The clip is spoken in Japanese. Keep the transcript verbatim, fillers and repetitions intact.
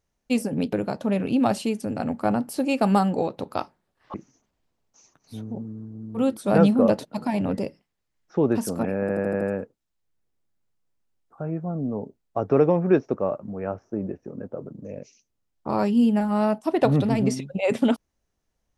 シーズン見とるが取れる。今シーズンなのかな。次がマンゴーとか。うーそう。フルん。ーツはなん日本だか、と高いのでそうですよ助かる。ね。台湾の、あ、ドラゴンフルーツとかも安いですよね、多分ね。ああ、いいなー。食べたことないんですよね。